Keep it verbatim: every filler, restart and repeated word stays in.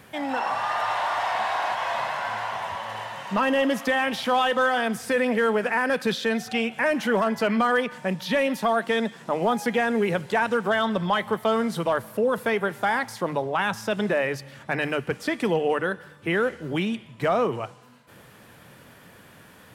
My name is Dan Schreiber. I am sitting here with Anna Ptaszynski, Andrew Hunter-Murray, and James Harkin. And once again, we have gathered round the microphones with our four favorite facts from the last seven days. And in no particular order, here we go.